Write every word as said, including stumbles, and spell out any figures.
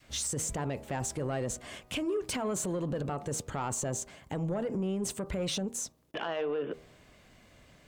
systemic vasculitis. Can you tell us a little bit about this process and what it means for patients? I was